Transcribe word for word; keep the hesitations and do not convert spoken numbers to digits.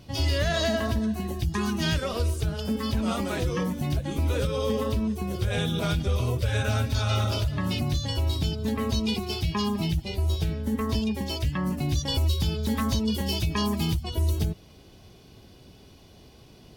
Una rosa, mama yo, adungo yo, velando verana.